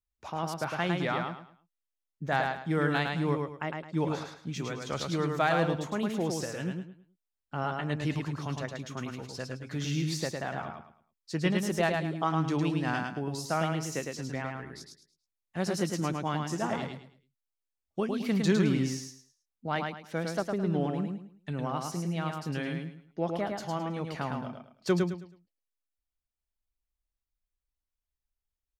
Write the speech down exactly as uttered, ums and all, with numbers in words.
past behavior that you're an, you're you're usually Josh, you're available twenty-four seven, uh, and then people can contact you twenty-four seven because you've set that up. So then it's about you undoing that or starting to set some boundaries. And as I said to my client today, what you can do is, like, first up in the morning and the last thing in the afternoon, block out time on your calendar. So